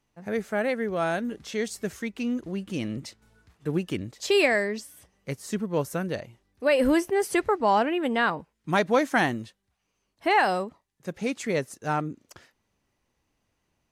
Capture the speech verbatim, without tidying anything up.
Happy Friday, everyone. Cheers to the freaking weekend. The weekend. Cheers. It's Super Bowl Sunday. Wait, who's in the Super Bowl? I don't even know. My boyfriend. Who? The Patriots. Um,